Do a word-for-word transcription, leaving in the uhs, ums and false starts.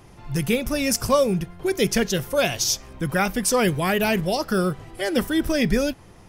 The gameplay is cloned with a touch of fresh, the graphics are a wide-eyed walker, and the free playability